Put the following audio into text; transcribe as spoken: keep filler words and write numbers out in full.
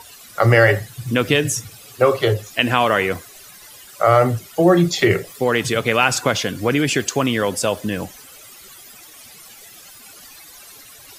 I'm married. No kids? No kids. And how old are you? I'm forty-two. forty-two. Okay, last question. What do you wish your twenty-year-old self knew?